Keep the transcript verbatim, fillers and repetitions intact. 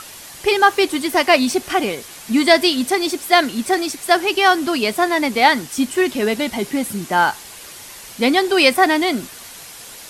필 머피 주지사가 이십팔일 뉴저지 이천이십삼 이천이십사 회계연도 예산안에 대한 지출 계획을 발표했습니다. 내년도 예산안은